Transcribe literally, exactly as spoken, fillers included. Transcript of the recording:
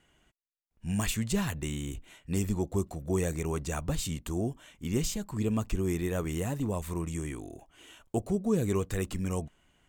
Mashujaa Day nĩ thigũkũ ĩkũngũyagĩrwo njamba citũ iria ciakuire makĩrũĩrĩra wĩyathi wa bũrũri ũyũ. Ũkũngũyagĩrwo tarĩki mĩrongo